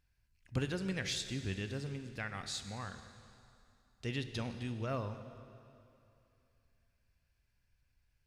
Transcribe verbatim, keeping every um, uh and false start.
But it doesn't mean they're stupid. It doesn't mean that they're not smart. They just don't do well